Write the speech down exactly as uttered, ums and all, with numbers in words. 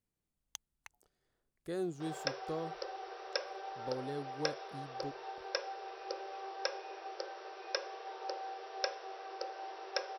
Kenzue su tɔ bɔlɛ wɛ́ ibok.